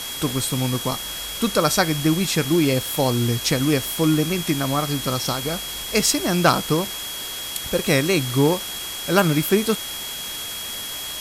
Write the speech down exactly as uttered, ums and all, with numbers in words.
tutto questo mondo qua. Tutta la saga di The Witcher lui è folle, cioè lui è follemente innamorato di tutta la saga, e se n'è andato perché leggo l'hanno riferito